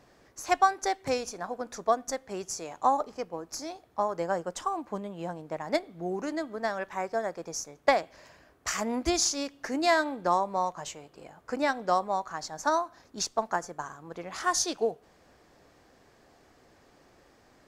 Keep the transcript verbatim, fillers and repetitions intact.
세 번째 페이지나 혹은 두 번째 페이지에 어 이게 뭐지? 어 내가 이거 처음 보는 유형인데 라는 모르는 문항을 발견하게 됐을 때 반드시 그냥 넘어가셔야 돼요. 그냥 넘어가셔서 이십 번까지 마무리를 하시고